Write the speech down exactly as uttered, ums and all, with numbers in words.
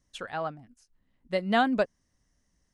or elements that none but